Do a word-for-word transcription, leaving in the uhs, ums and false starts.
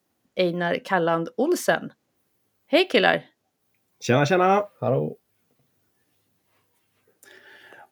Einar Kalland Olsen. Hej killar! Tjena, tjena! Hallå!